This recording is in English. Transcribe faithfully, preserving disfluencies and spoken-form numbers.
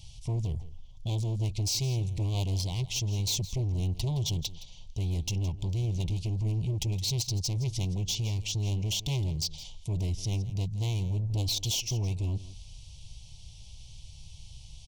Further, although they conceive God as actually supremely intelligent, they yet do not believe that he can bring into existence everything which he actually understands, for they think that they would thus destroy God.